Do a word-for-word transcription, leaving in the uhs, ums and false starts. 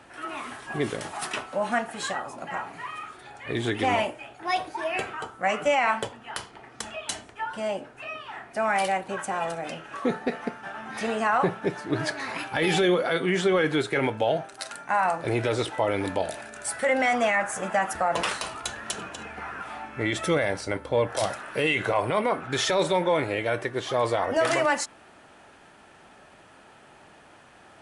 Yeah. You can do it. We'll hunt for shells, no problem. I usually give okay. them right here? Right there. Okay. Don't worry, I got a paper towel already. Do you need help? I usually, I usually what I do is get him a bowl. Oh. And he does his part in the bowl. Just put him in there. It's, that's garbage. You use two hands and then pull it apart. There you go. No, no, the shells don't go in here. You got to take the shells out. Okay? Nobody wants.